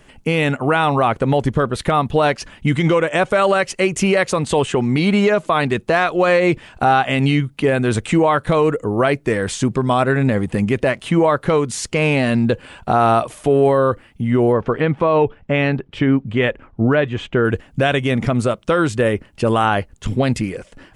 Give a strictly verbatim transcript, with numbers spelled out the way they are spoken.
in Round Rock, the multipurpose complex. You can go to F L X A T X on social media, find it that way, uh, and you can. There's a Q R code right there, super modern and everything. Get that Q R code scanned uh, for your for info and to get registered. That again comes up Thursday, July twentieth.